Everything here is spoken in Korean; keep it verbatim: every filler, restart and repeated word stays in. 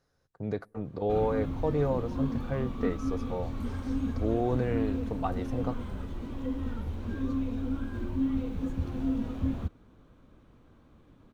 근데 그럼 너의 커리어를 선택할 때 있어서 돈을 좀 많이 생각,